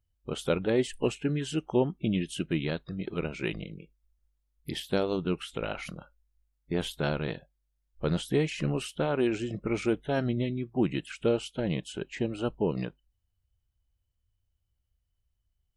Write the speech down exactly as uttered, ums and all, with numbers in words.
восторгаясь острым языком и нелицеприятными выражениями. И стало вдруг страшно. Я старая. По-настоящему старая, жизнь прожита, меня не будет. Что останется? Чем запомнят?